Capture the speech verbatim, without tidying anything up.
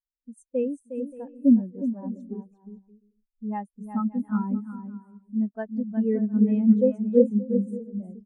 His face got thinner this last week. He has the sunken eyes, the neglected beard of a man just risen from his bed.